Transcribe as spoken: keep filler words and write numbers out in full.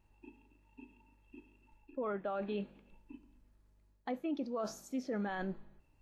Poor doggy. I think it was Scissorman